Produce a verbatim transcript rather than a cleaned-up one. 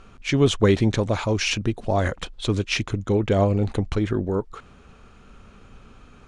She was waiting till the house should be quiet, so that she could go down and complete her work.